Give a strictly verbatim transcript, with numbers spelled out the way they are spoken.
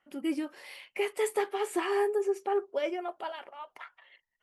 Que yo, ¿qué te está pasando? Eso es para el cuello, no para la ropa.